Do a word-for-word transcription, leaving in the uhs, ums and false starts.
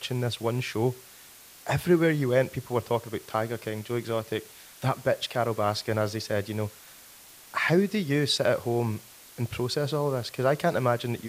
watching this one show, everywhere you went, people were talking about Tiger King, Joe Exotic, that bitch Carole Baskin, as they said, you know. How do you sit at home and process all this? Because I can't imagine that you